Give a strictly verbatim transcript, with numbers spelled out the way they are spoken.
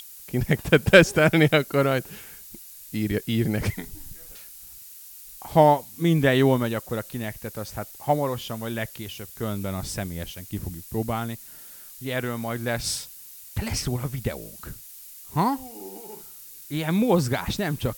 Kinek te tesztelni akar rajt, írja, ír nekünk. Ha minden jól megy, akkor a Kinectet azt hát hamarosan vagy legkésőbb Kölnben azt személyesen ki fogjuk próbálni. Ugye erről majd lesz, de lesz róla videónk. Ha? Ilyen mozgás, nem csak